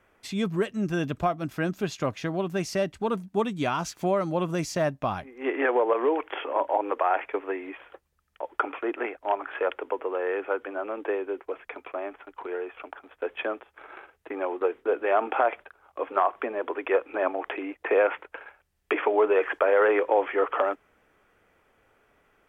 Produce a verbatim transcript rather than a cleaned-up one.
So you've written to the Department for Infrastructure. What have they said? What have what did you ask for, and what have they said back? Yeah, well, I wrote on the back of these completely unacceptable delays. I've been inundated with complaints and queries from constituents. You know, the, the, the impact of not being able to get an M O T test before the expiry of your current